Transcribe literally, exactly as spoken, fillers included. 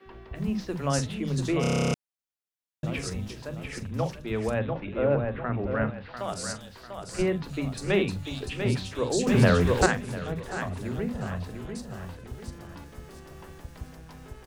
Any civilized human being should not be aware that the Earth travelled round the Sun appeared to be to me such an extraordinary fact. I can't really realise it.